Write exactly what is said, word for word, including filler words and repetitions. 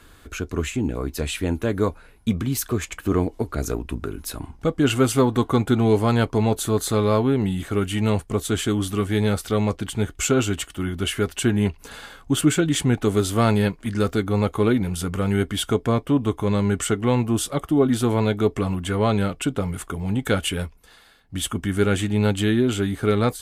przeprosiny Ojca Świętego i bliskość, którą okazał tubylcom. Papież wezwał do kontynuowania pomocy ocalałym i ich rodzinom w procesie uzdrowienia z traumatycznych przeżyć, których doświadczyli. Usłyszeliśmy to wezwanie i dlatego na kolejnym zebraniu episkopatu dokonamy przeglądu zaktualizowanego planu działania, czytamy w komunikacie. Biskupi wyrazili nadzieję, że ich relacje